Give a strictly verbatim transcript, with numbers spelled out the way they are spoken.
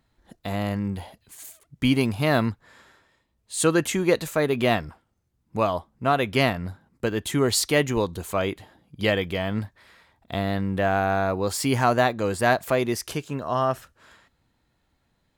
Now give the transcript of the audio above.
and f- beating him. So the two get to fight again. Well, not again, but the two are scheduled to fight yet again. And uh, we'll see how that goes. That fight is kicking off